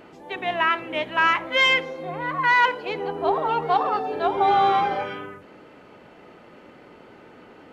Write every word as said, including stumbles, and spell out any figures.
To be landed like this out in the fall, fall snow.